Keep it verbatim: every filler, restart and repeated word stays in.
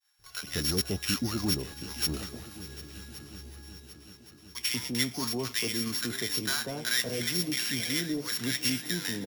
Далеких и Жигулевских снегов. Ученики Господа Иисуса Христа родились и жили в восхитительном